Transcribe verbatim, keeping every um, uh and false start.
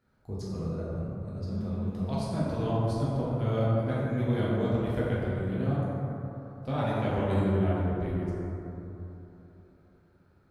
Kockalabdában. Én azon tanultam. Azt nem tudom, azt nem tudom. Ö, nekünk még olyan volt, ami fekete műanyag. Talán inkább valami hővilágító pé vé cé.